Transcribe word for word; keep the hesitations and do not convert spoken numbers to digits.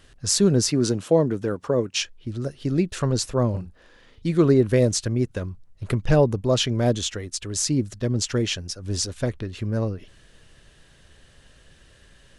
As soon as he was informed of their approach, he, le he leaped from his throne, eagerly advanced to meet them, and compelled the blushing magistrates to receive the demonstrations of his affected humility.